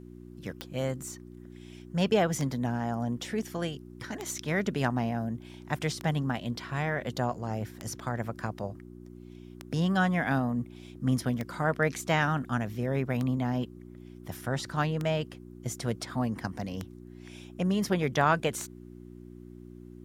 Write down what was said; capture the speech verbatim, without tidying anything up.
your kids. Maybe I was in denial and, truthfully, kind of scared to be on my own after spending my entire adult life as part of a couple. Being on your own means when your car breaks down on a very rainy night, the first call you make is to a towing company. It means when your dog gets